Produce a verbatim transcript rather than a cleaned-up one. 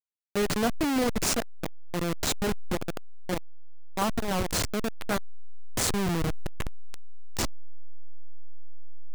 There is nothing more deceptive than an expensive than often I was still trying to see me.